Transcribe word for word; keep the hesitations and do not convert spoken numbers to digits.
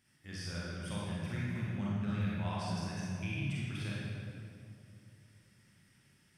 is uh, resulted in three point one billion in losses. That's an eighty-two percent